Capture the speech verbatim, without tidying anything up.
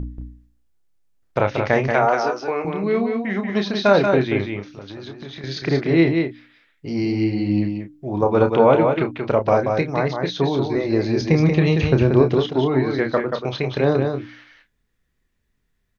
para ficar em casa quando eu julgo necessário, por exemplo. Às vezes eu preciso escrever e o laboratório que eu trabalho tem mais pessoas, né? E às vezes tem muita gente fazendo outras coisas e acaba desconcentrando.